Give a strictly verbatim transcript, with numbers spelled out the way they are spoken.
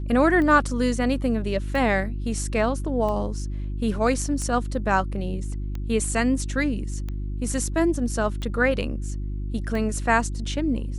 In order not to lose anything of the affair, he scales the walls, he hoists himself to balconies, he ascends trees, he suspends himself to gratings, he clings fast to chimneys.